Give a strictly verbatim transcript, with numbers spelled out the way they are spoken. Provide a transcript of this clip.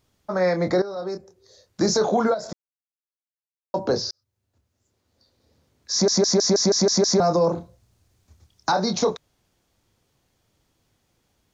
mi querido David. Dice Julio López. Si sí, sí, sí, sí, sí, sí, senador ha dicho que